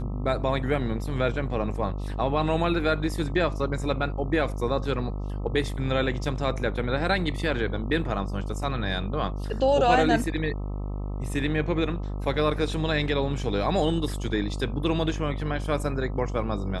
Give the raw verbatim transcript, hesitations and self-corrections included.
ben, bana güvenmiyor musun? Vereceğim paranı falan. Ama bana normalde verdiği söz bir hafta. Mesela ben o bir haftada atıyorum o beş bin lirayla gideceğim, tatil yapacağım ya da herhangi bir şey harcayacağım. Benim param sonuçta, sana ne yani, değil mi? Doğru, o parayla aynen. istediğimi istediğimi yapabilirim. Fakat arkadaşım buna engel olmuş oluyor. Ama onun da suçu değil. İşte bu duruma düşmemek için ben şahsen direkt borç vermezdim ya.